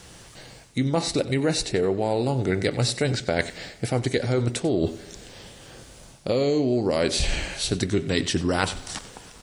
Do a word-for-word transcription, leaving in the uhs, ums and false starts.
You must let me rest here a while longer and get my strength back, if I'm to get home at all." "Oh, all right," said the good-natured rat.